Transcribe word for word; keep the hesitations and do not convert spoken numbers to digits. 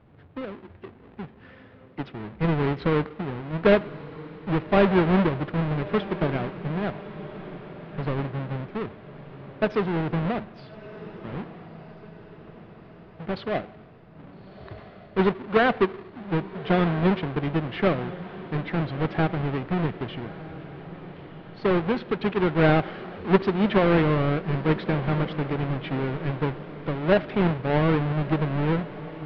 You know, it, it, it's weird. Anyway, so you know, you've got your five-year window between when they first put that out and now has already been gone through. That says we're within months, right? And guess what? There's a graph that, that John mentioned, but he didn't show, in terms of what's happening with A P N I C this year. So this particular graph looks at each R A R and breaks down how much they're getting each year, and the, the left-hand bar in any given year